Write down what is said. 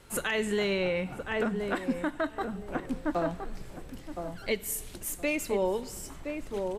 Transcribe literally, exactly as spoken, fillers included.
Isley. Isley. Oh. Oh. It's Space Wolves. Space Wolves.